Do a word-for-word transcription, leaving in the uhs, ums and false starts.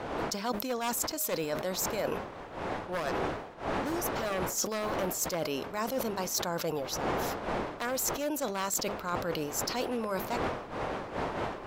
to help the elasticity of their skin. one. Lose pounds slow and steady rather than by starving yourself. Our skin's elastic properties tighten more effectively